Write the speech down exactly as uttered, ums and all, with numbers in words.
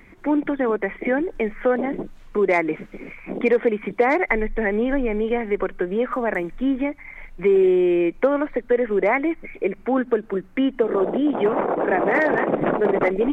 puntos de votación en zonas rurales. Quiero felicitar a nuestros amigos y amigas de Puerto Viejo, Barranquilla, de todos los sectores rurales, El Pulpo, El Pulpito, Rodillo, Ramada, donde también